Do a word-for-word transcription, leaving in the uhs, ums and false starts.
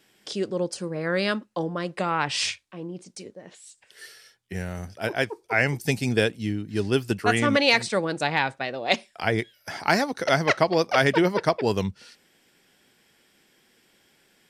cute little terrarium. Oh my gosh, I need to do this. Yeah, I, I I'm thinking that you you live the dream. That's how many extra ones I have, by the way. I I have a I have a couple of I do have a couple of them.